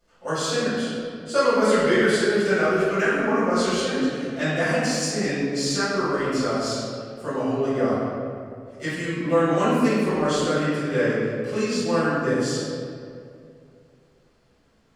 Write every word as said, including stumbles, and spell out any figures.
are sinners. Some of us are bigger sinners than others, but every one of us are sinners. And that sin separates us from a holy God. If you learn one thing from our study today, please learn this.